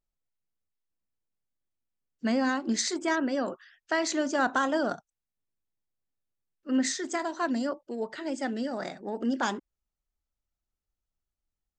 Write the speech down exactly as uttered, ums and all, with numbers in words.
没有啊，你世家没有，番石榴叫芭乐。我们世家的话没有，我看了一下没有哎，我你把